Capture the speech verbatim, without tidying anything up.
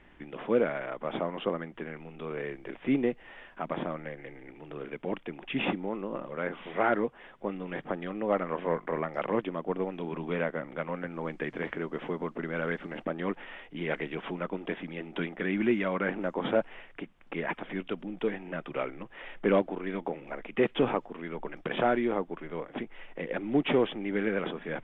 fuera, ha pasado no solamente en el mundo de, del cine, ha pasado en, en el mundo del deporte muchísimo, ¿no? Ahora es raro cuando un español no gana los Roland Garros. Yo me acuerdo cuando Bruguera ganó en el noventa y tres, creo que fue por primera vez un español, y aquello fue un acontecimiento increíble, y ahora es una cosa que, que hasta cierto punto es natural, ¿no? Pero ha ocurrido con arquitectos, ha ocurrido con empresarios, ha ocurrido, en fin, eh, en muchos niveles de la sociedad